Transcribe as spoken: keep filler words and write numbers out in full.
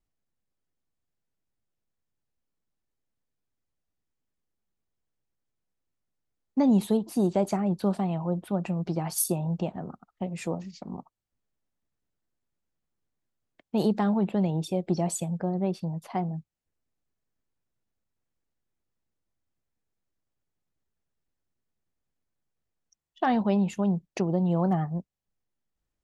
那你所以自己在家里做饭也会做这种比较咸一点的吗？还是说是什么？那一般会做哪一些比较咸鸽类型的菜呢？上一回你说你煮的牛腩，